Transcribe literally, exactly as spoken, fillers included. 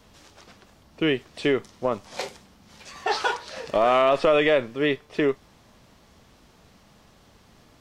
Three, two, one. uh, I'll try it again. Three, two.